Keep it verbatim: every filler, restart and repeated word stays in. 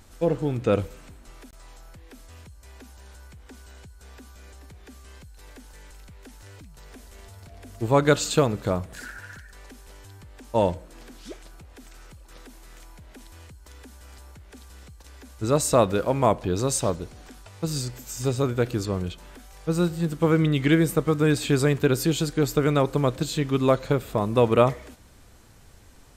For Hunter. Uwaga, czcionka. O. Zasady, o mapie, zasady. Zasady takie złamiesz. To są nietypowe minigry, więc na pewno jest się zainteresuje. Wszystko jest ustawione automatycznie. Good luck, have fun. Dobra.